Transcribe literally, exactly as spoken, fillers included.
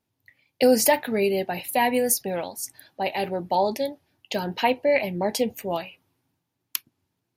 It was decorated by fabulous murals by Edward Baldwin, John Piper and Martin Foy.